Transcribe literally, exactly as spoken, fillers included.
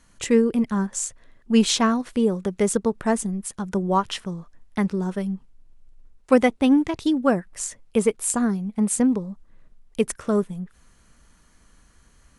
true in us, we shall feel the visible presence of the watchful and loving. For the thing that he works is its sign and symbol, its clothing.